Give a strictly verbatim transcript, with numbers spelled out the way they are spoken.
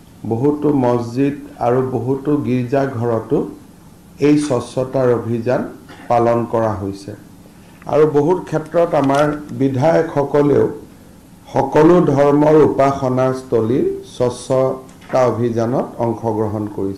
বহুতো মছজিদ আৰু বহুতো গীৰ্জা ঘৰতো এই স্বচ্ছতাৰ অভিযান পালন কৰা হৈছে আৰু বহুত ক্ষেত্ৰত আমাৰ বিধায়কসকলেও সকলো ধৰ্মৰ উপাসনাস্থলীৰ স্বচ্ছতা অভিযানত অংশগ্ৰহণ কৰিছে।